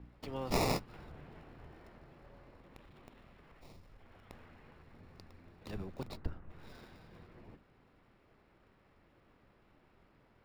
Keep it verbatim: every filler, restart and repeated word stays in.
きます。やべ、怒っちゃった。